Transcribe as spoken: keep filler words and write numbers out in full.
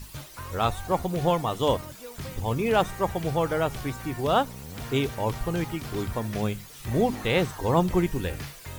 ৰাষ্ট্ৰসমূহৰ মাজত ধনী ৰাষ্ট্ৰসমূহৰ দ্বাৰা সৃষ্টি হোৱা এই অৰ্থনৈতিক বৈষম্যই মোৰ তেজ গৰম কৰি তোলে।